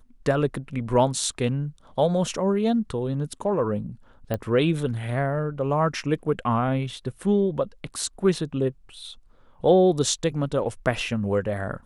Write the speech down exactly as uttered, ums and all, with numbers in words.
delicately bronzed skin, almost oriental in its coloring, that raven hair, the large liquid eyes, the full but exquisite lips. All the stigmata of passion were there.